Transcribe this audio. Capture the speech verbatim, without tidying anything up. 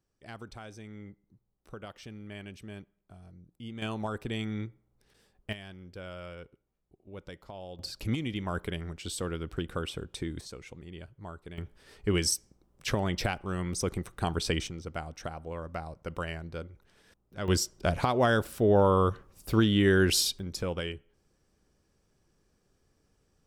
advertising, production management, um, email marketing, and uh, what they called community marketing, which is sort of the precursor to social media marketing. It was trolling chat rooms, looking for conversations about travel or about the brand. And I was at Hotwire for three years until they